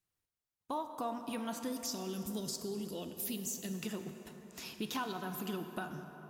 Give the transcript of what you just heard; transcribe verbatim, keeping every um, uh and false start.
Bakom gymnastiksalen på vår skolgård finns en grop. Vi kallar den för gropen.